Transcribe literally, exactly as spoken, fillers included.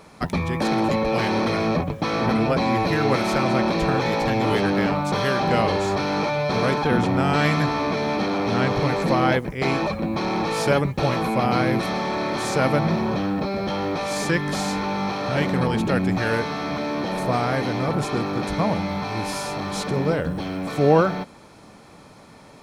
And Jake's going to keep playing. We're going to, we're going to let you hear what it sounds like to turn the attenuator down. So here it goes. Right there's nine, nine point five, eight, seven point five, seven, six. Now you can really start to hear it. Five, and notice that the tone is still there. Four.